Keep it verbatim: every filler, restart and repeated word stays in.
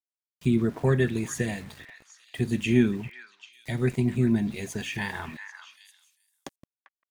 He reportedly said, "To the Jew, everything human is a sham."